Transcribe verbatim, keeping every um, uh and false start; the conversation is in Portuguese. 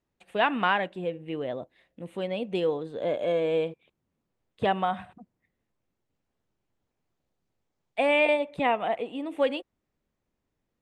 que foi a Mara que reviveu ela. Não foi nem Deus. É, é, que a Ma... É que a... E não foi nem